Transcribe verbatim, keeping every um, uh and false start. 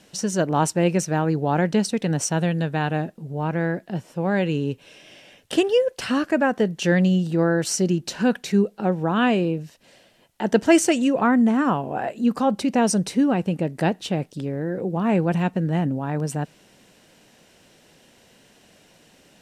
This is at Las Vegas Valley Water District in the Southern Nevada Water Authority. Can you talk about the journey your city took to arrive at the place that you are now? You called two thousand two, I think, a gut check year. Why? What happened then? Why was that?